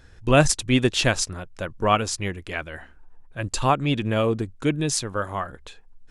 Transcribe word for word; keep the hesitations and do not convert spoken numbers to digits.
Blessed be the chestnut that brought us near together, and taught me to know the goodness of her heart.